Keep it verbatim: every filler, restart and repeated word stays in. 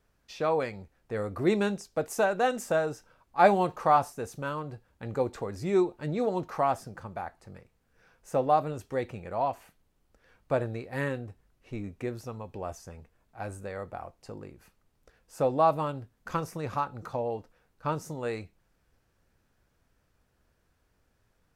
showing their agreement, but then says, I won't cross this mound and go towards you, and you won't cross and come back to me. So Lavan is breaking it off, but in the end, he gives them a blessing as they're about to leave. So Lavan, constantly hot and cold, constantly